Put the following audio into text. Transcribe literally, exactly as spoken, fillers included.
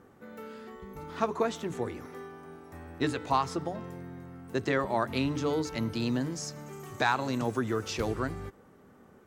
I have a question for you. Is it possible that there are angels and demons battling over your children?